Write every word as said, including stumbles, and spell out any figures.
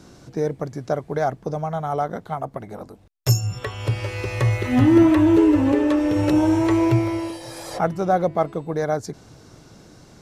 ஏற்படுத்தி தரக்கூடிய அற்புதமான நாளாக காணப்படுகிறது. அடுத்ததாக பார்க்கக்கூடிய ராசி